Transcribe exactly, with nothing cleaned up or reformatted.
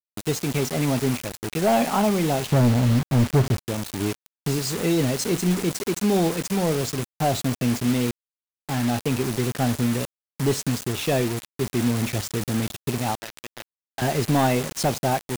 just in case anyone's interested, because I, I don't really like sharing it on, on Twitter, to be honest with you, because it's, you know, it's, it's, it's, it's more, it's more of a sort of personal thing to me, and I think it would be the kind of thing that listeners to the show would, would be more interested in me just putting out. Uh, is my Substack, which